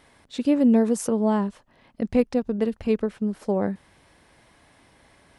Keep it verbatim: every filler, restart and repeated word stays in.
She gave a nervous little laugh and picked up a bit of paper from the floor.